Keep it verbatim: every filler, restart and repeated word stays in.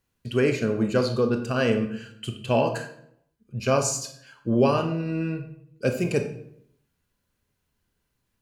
situation. We just got the time to talk. Just one, I think, a